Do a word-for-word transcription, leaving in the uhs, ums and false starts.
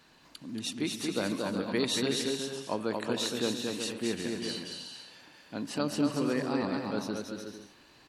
We speak to them on the basis of their Christian experience and tell them who they are, as